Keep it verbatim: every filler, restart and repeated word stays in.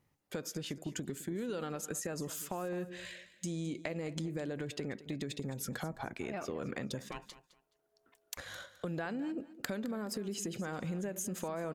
plötzliche gute Gefühl, sondern das ist ja so voll die Energiewelle, durch den, die durch den ganzen Körper geht, ja. so im Endeffekt. Und dann könnte man natürlich sich mal hinsetzen vorher